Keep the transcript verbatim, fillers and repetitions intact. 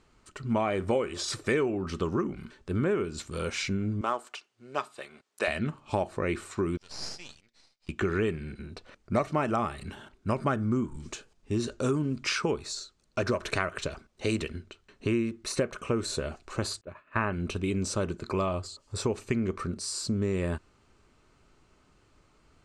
My voice filled the room. The mirror's version mouthed nothing. Then, halfway through the scene, he grinned. Not my line, not my mood, his own choice. I dropped character. Hayden. He stepped closer, pressed a hand to the inside of the glass. I saw fingerprints smear.